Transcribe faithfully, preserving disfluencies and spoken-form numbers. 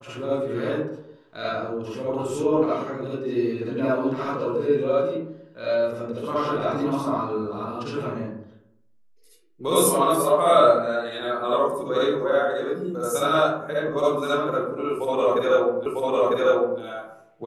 بقى فيديوهات آه، او تشوف برضه صور او حاجه دلوقتي تعملها، وانت حتى قلت لي دلوقتي آه، فما تنفعش تعتمد اصلا على على الانشطه كمان. بص، هو انا الصراحه آه، يعني انا رحت دبي وهي عجبتني، بس انا بحب برضه زي ما انت بتقول الخضره كده والخضره كده